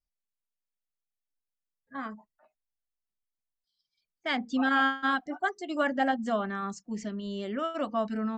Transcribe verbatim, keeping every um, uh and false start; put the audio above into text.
Ah, senti, ma per quanto riguarda la zona, scusami, loro coprono